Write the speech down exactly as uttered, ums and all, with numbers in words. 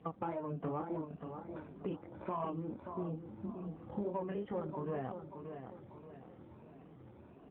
ต่อไปมึงแต่ว่ามึงแต่ว่าปิดฟอร์มครูเขาไม่ได้ชวนกูด้วยอ่ะ